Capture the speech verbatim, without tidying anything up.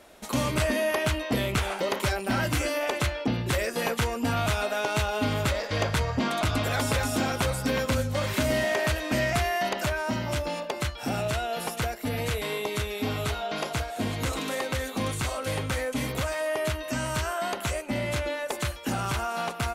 Comenten, porque a nadie le debo nada. Gracias a Dios le doy porque Él me trajo hasta aquí. No me dejó solo y me di cuenta quién es.